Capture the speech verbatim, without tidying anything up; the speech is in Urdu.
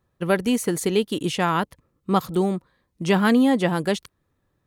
وردی سلسلے کی اشاعت مخدوم جہانیاں جہاں گشت